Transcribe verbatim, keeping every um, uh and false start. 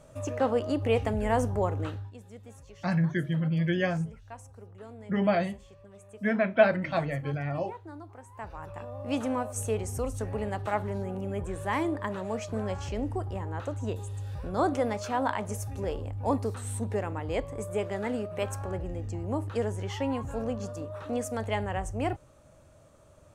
пластиковый и при этом неразборный. Из две тысячи шестнадцатого слегка скругленная защитного стекла. Приятно, но простовато. Видимо, все ресурсы были направлены не на дизайн, а на мощную начинку, и она тут есть. Но для начала о дисплее. Он тут Super AMOLED с диагональю пять с половиной дюймов и разрешением Full эйч ди. Несмотря на размер,